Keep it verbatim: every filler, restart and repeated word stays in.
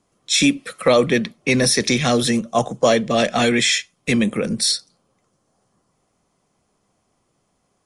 Cheap, crowded, inner-city housing occupied by Irish immigrants.